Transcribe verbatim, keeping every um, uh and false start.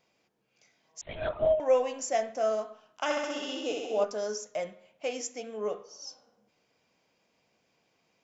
Singapore Rowing Centre, I T E Headquarters and Hastings Roads.